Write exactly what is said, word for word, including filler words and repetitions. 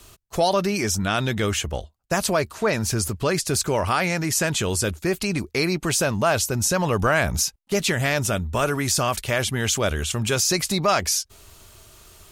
Quality is non-negotiable. That's why Quince is the place to score high-end essentials at fifty to eighty percent less than similar brands. Get your hands on buttery soft cashmere sweaters from just sixty bucks.